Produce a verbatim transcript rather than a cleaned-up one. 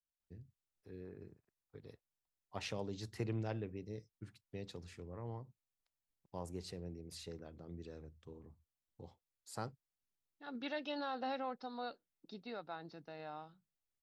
Ee, Böyle aşağılayıcı terimlerle beni ürkütmeye çalışıyorlar ama vazgeçemediğimiz şeylerden biri, evet, doğru. Oh. Sen? Yani bira genelde her ortama gidiyor bence de ya.